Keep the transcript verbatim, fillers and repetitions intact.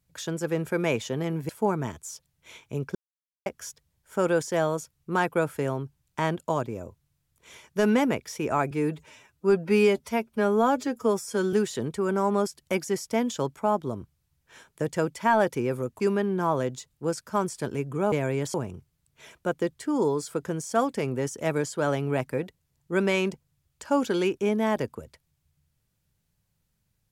sections of information in formats, including text, photocells, microfilm, and audio. The mimics, he argued, would be a technological solution to an almost existential problem. The totality of human knowledge was constantly growing, but the tools for consulting this ever-swelling record remained totally inadequate.